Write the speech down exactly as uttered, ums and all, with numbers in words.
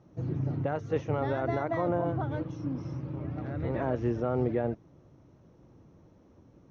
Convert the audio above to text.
دستشون هم درد نکنه. این عزیزان میگن